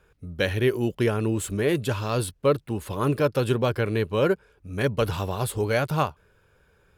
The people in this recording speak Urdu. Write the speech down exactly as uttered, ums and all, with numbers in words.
بحر اوقیانوس میں جہاز پر طوفان کا تجربہ کرنے پر میں بدحواس ہو گیا تھا!